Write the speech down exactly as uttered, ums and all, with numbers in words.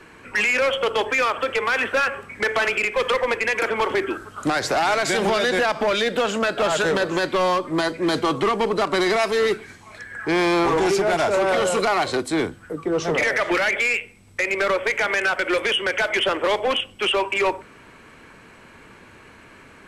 πλήρως το τοπίο αυτό και μάλιστα με πανηγυρικό τρόπο με την έγγραφη μορφή του. Μάλιστα. Άρα δεν συμφωνείτε λέτε... απολύτως με, το, με, με, το, με, με τον τρόπο που τα περιγράφει ε, ο κ. Σουκαράς. Ο κ. Σουκαράς, έτσι. Κύριε Καμπουράκη, ενημερωθήκαμε να απεγκλωβίσουμε κάποιους ανθρώπους τους οποίους